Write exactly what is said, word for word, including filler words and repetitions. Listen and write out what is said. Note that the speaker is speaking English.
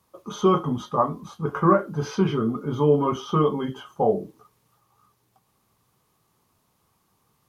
circumstance, the correct decision is almost certainly to fold.